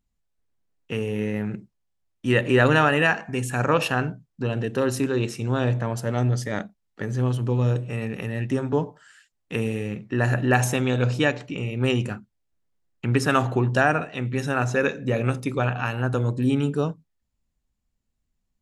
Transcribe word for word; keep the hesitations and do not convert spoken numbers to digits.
Eh, y, de y de alguna manera desarrollan durante todo el siglo diecinueve, estamos hablando, o sea, pensemos un poco en, el en el tiempo, eh, la, la semiología eh, médica. Empiezan a ocultar, empiezan a hacer diagnóstico a- anátomo clínico.